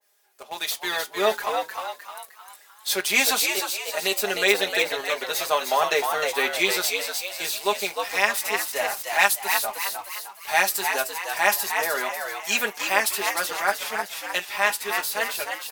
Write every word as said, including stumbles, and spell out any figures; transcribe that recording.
The Holy Spirit will come. So Jesus, and it's an amazing thing to remember, this is on Maundy, Thursday, Jesus is looking past his death, past the suffering, past his death, past his burial, even past his resurrection, and past his ascension,